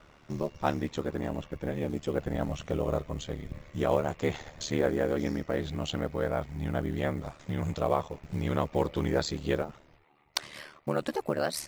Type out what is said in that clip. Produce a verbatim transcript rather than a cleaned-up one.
Han dicho que teníamos que tener y han dicho que teníamos que lograr conseguir. ¿Y ahora qué? Si a día de hoy en mi país no se me puede dar ni una vivienda, ni un trabajo, ni una oportunidad siquiera. Bueno, ¿tú te acuerdas